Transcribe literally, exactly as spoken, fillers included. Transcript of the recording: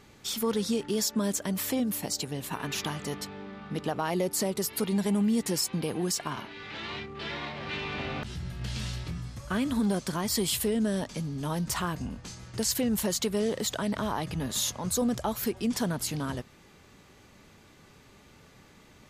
wurde hier erstmals ein Filmfestival veranstaltet. Mittlerweile zählt es zu den renommiertesten der U S A. hundertdreißig Filme in neun Tagen. Das Filmfestival ist ein Ereignis und somit auch für internationale